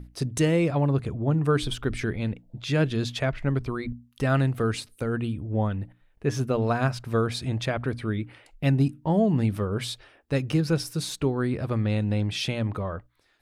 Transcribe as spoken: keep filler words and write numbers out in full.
Today, I want to look at one verse of Scripture in Judges, chapter number three, down in verse thirty-one. This is the last verse in chapter three, and the only verse that gives us the story of a man named Shamgar.